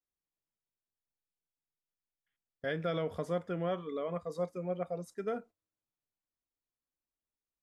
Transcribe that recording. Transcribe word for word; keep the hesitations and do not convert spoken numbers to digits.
يعني انت لو خسرت مرة، لو انا خسرت مرة خلاص كده.